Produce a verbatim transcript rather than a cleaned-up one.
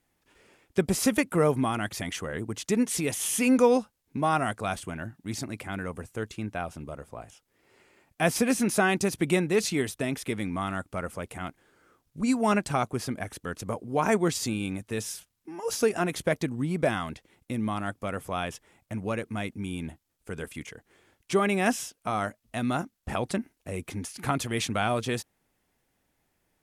The Pacific Grove Monarch Sanctuary, which didn't see a single monarch last winter, recently counted over thirteen thousand butterflies. As citizen scientists begin this year's Thanksgiving monarch butterfly count, we want to talk with some experts about why we're seeing this mostly unexpected rebound in monarch butterflies and what it might mean for their future. Joining us are Emma Pelton, a con- conservation biologist,